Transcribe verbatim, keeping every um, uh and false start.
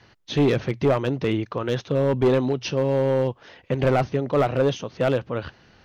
Sí, efectivamente, y con esto viene mucho en relación con las redes sociales, por ejemplo.